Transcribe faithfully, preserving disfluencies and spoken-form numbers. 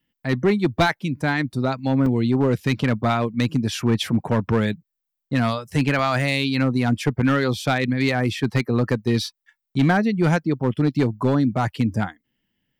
I bring you back in time to that moment where you were thinking about making the switch from corporate, you know, thinking about, hey, you know, the entrepreneurial side, maybe I should take a look at this. Imagine you had the opportunity of going back in time